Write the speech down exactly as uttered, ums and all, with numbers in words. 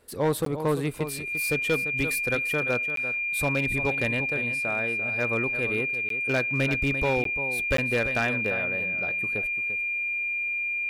It's also because also if because it's, it's such a such big, a structure, big structure that, that so many people so many can people enter can inside and have a look, have at, a look it. at it, like many, like people, many people spend their spend time, their time there, there, and like you have, you have